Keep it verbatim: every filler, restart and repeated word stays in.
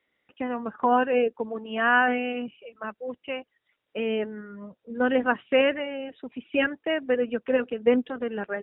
que a lo mejor eh, comunidades eh, mapuche eh, no les va a ser eh, suficiente, pero yo creo que dentro de la realidad